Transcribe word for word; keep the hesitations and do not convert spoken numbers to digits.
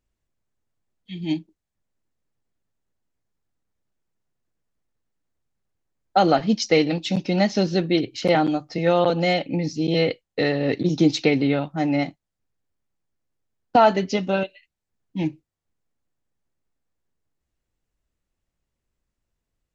Hı hı. Allah hiç değilim çünkü ne sözlü bir şey anlatıyor ne müziği e, ilginç geliyor. Hani sadece böyle. Hı.